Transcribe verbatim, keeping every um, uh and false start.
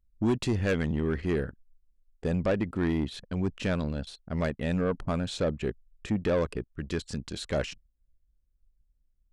Would to heaven you were here! Then by degrees, and with gentleness, I might enter upon a subject too delicate for distant discussion.